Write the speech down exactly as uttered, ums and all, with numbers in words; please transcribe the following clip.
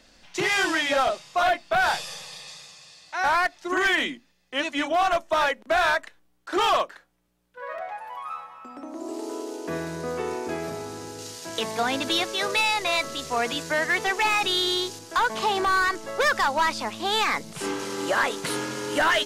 Tyria, fight back! Act three, if you want to fight back, cook! It's going to be a few minutes before these burgers are ready. Okay, Mom, we'll go wash our hands. Yikes, yikes.